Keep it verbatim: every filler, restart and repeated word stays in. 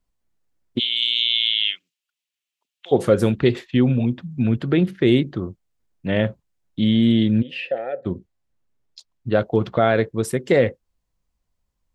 E, pô, fazer um perfil muito, muito bem feito, né? E nichado, de acordo com a área que você quer.